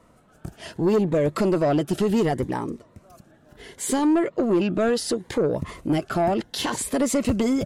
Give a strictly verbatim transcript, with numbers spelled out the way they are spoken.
Wilbur kunde vara lite förvirrad ibland. Summer och Wilbur såg på när Carl kastade sig förbi